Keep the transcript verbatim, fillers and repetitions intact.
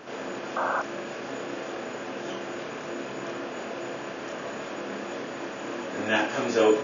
And that comes out